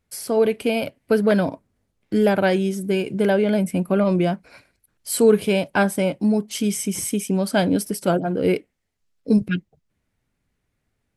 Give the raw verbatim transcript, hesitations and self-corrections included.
sobre que, pues bueno, la raíz de, de la violencia en Colombia surge hace muchísimos años, te estoy hablando de un par.